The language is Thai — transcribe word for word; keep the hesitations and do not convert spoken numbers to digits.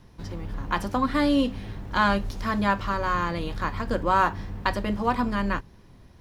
ใช่ไหมคะอาจจะต้องให้อ่าทานยาพาราอะไรอย่างเงี้ยค่ะถ้าเกิดว่าอาจจะเป็นเพราะว่าทำงานหนัก